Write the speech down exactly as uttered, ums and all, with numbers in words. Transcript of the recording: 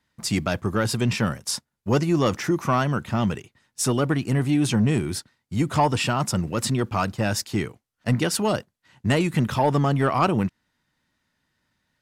To you by Progressive Insurance. Whether you love true crime or comedy, celebrity interviews or news, you call the shots on what's in your podcast queue. And guess what? Now you can call them on your auto insurance.